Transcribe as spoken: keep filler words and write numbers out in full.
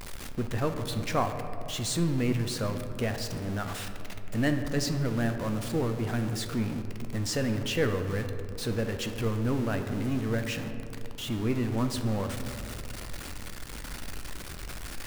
With the help of some chalk, she soon made herself ghastly enough, and then placing her lamp on the floor behind the screen and setting a chair over it so that it should throw no light in any direction, she waited once more.